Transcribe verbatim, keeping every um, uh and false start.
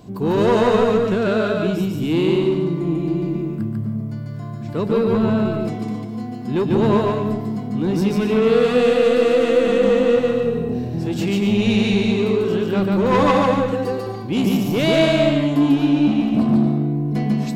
Кот-обезьянник, что бывает любовь на земле, сочинил же какой-то бездельник